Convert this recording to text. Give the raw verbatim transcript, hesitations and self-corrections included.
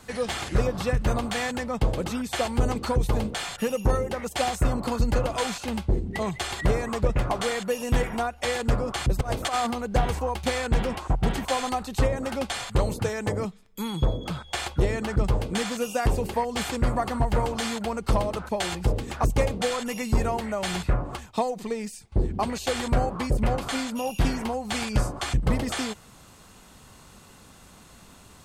Learjet, then I'm there, nigga. A G something and I'm coasting. Hit a bird out the sky, see I'm coasting to the ocean. Uh, yeah, nigga. I wear bathing ape, not air, nigga. It's like five hundred dollars for a pair, nigga. Would you falling out your chair, nigga? Don't stare, nigga. Mm. Yeah, nigga. Niggas is Axel Foley. See me rocking my roller, you wanna call the police. I skateboard, nigga, you don't know me. Hold, please. I'ma show you more beats, more fees, more keys, more V's. B B C.